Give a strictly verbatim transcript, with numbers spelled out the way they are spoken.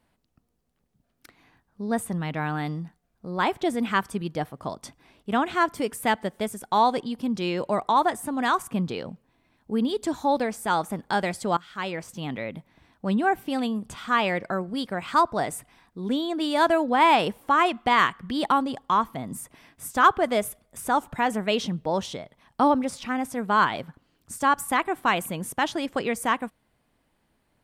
Listen, my darling, life doesn't have to be difficult. You don't have to accept that this is all that you can do or all that someone else can do. We need to hold ourselves and others to a higher standard. When you are feeling tired or weak or helpless, lean the other way, fight back, be on the offense. Stop with this self-preservation bullshit. Oh, I'm just trying to survive. Stop sacrificing, especially if what you're sacrificing